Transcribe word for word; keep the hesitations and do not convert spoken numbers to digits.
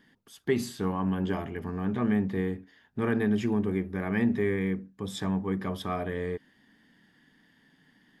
spesso a mangiarle, fondamentalmente non rendendoci conto che veramente possiamo poi causare